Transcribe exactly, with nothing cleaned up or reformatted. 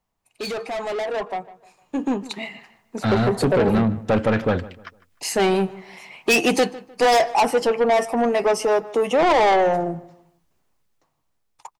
Y yo que amo la ropa. Es Ah, perfecto para súper, mí. no, tal para cual. Sí. ¿Y, y tú, tú has hecho alguna vez como un negocio tuyo o...?